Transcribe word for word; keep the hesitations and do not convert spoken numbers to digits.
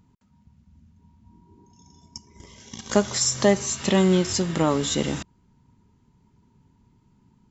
как встать страницу в браузере